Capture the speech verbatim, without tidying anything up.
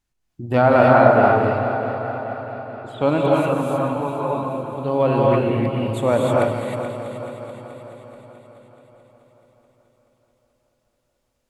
دي على يعني السؤال انت المفروض هو اللي سؤال سؤال